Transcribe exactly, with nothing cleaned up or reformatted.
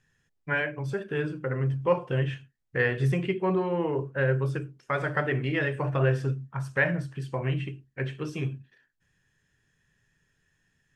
É, com certeza, cara, é muito importante. É, dizem que quando é, você faz academia, né, e fortalece as pernas, principalmente, é tipo assim,